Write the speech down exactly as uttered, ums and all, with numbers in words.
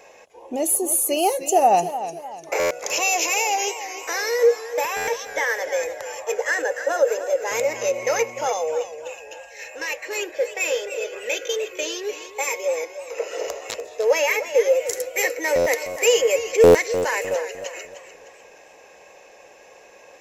Missus Santa. Hey, hey, I'm Sash Donovan, and I'm a clothing designer in North Pole. My claim to fame is making things fabulous. The way I see it, there's no such thing as too much sparkle.